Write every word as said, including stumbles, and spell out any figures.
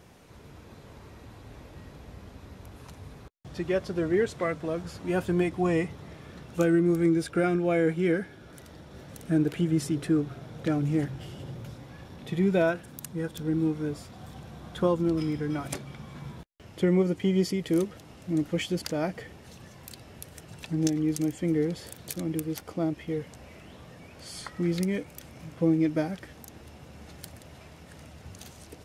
To get to the rear spark plugs, we have to make way by removing this ground wire here and the P V C tube down here. To do that, we have to remove this twelve millimeter nut. To remove the P V C tube, I'm going to push this back and then use my fingers to undo this clamp here. Squeezing it, pulling it back.